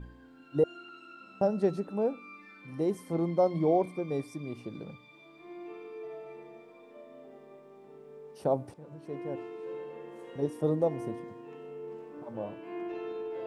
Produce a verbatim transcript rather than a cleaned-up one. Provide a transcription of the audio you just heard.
Leyla'dan cacık mı? Lays fırından yoğurt ve mevsim yeşilli mi? Şampiyonu şeker. Lays fırından mı seçiyor? Tamam.